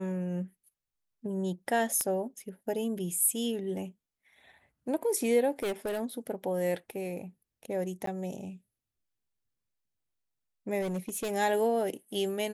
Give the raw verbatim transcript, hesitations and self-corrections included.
Mm, en mi caso, si fuera invisible, no considero que fuera un superpoder que, que ahorita me, me beneficie en algo y menos